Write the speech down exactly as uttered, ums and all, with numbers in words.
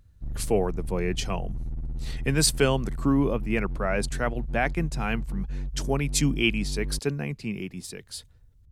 for the voyage home. In this film, the crew of the Enterprise traveled back in time from twenty-two eighty-six to nineteen eighty-six.